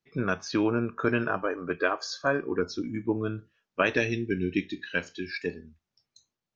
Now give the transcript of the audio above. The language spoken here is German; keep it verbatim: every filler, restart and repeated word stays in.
Nationen können aber im Bedarfsfall oder zu Übungen weiterhin benötigte Kräfte stellen.